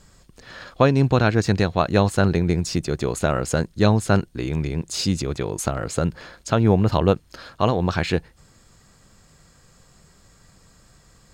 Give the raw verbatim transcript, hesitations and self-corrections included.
欢迎您拨打热线电话幺三零零七九九三二三幺三零零七九九三二三参与我们的讨论。好了，我们还是